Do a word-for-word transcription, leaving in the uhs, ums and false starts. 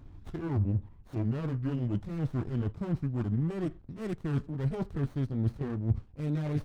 terrible. So now they're dealing with cancer in a country where the Medi- Medicare, where the healthcare system is terrible, and now they